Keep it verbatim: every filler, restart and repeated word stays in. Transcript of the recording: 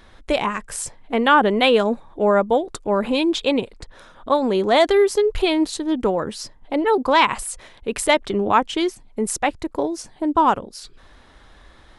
the axe, and not a nail, or a bolt, or hinge in it, only leathers and pins to the doors, and no glass, except in watches, and spectacles, and bottles.